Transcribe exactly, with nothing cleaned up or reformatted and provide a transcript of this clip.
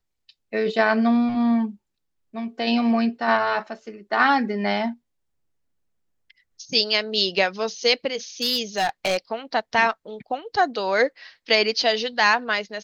Eu já não, não tenho muita facilidade, né? Sim, amiga, você precisa é, contatar um contador para ele te ajudar mais